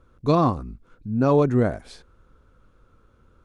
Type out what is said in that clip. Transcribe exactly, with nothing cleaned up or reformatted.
Gone. No address.